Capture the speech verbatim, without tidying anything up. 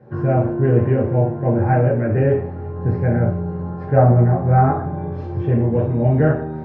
So really beautiful, probably highlighted my day, just kind of scrambling up that. Shame it wasn't longer.